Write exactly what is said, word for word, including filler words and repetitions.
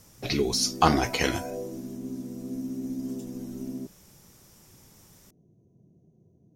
neidlos anerkennen.